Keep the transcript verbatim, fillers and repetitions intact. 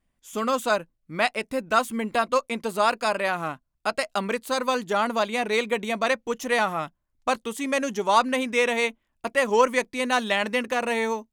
ਸੁਣੋ ਸਰ! ਮੈਂ ਇੱਥੇ ਦਸ ਮਿੰਟਾਂ ਤੋਂ ਇੰਤਜ਼ਾਰ ਕਰ ਰਿਹਾ ਹਾਂ ਅਤੇ ਅੰਮ੍ਰਿਤਸਰ ਵੱਲ ਜਾਣ ਵਾਲੀਆਂ ਰੇਲਗੱਡੀਆਂ ਬਾਰੇ ਪੁੱਛ ਰਿਹਾ ਹਾਂ, ਪਰ ਤੁਸੀਂ ਮੈਨੂੰ ਜਵਾਬ ਨਹੀਂ ਦੇ ਰਹੇ ਅਤੇ ਹੋਰ ਵਿਅਕਤੀਆਂ ਨਾਲ ਲੈਣ ਦੇਣ ਕਰ ਰਹੇ ਹੋ।